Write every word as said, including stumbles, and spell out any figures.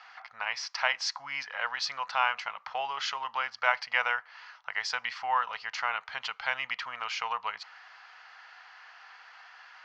nice tight squeeze every single time, trying to pull those shoulder blades back together. Like I said before, like you're trying to pinch a penny between those shoulder blades.